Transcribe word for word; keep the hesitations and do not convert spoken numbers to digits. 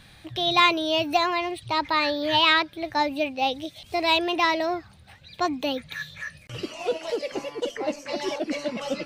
केला नहीं है, जब मैंने उसका पानी है आग लगाओ जल जाएगी, तो राई में डालो पक जाएगी।